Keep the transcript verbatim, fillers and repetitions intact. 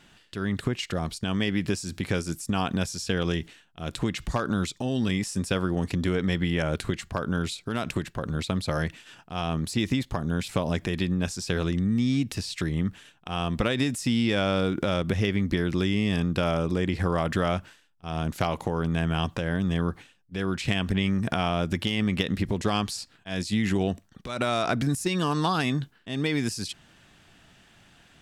during Twitch drops. Now, maybe this is because it's not necessarily uh, Twitch partners only, since everyone can do it. Maybe uh, Twitch partners, or not Twitch partners, I'm sorry. Um, Sea of Thieves partners felt like they didn't necessarily need to stream. Um, but I did see uh, uh, Behaving Beardly and uh, Lady Haradra uh, and Falcor and them out there, and they were they were championing uh, the game and getting people drops as usual. But uh, I've been seeing online, and maybe this is